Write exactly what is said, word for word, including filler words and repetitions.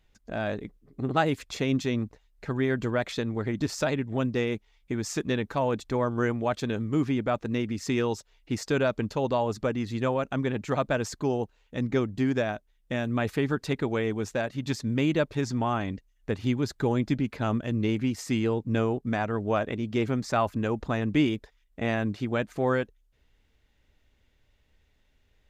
uh, life-changing career direction where he decided one day he was sitting in a college dorm room watching a movie about the Navy SEALs. He stood up and told all his buddies, you know what, I'm going to drop out of school and go do that. And my favorite takeaway was that he just made up his mind that he was going to become a Navy SEAL no matter what. And he gave himself no plan B, and he went for it.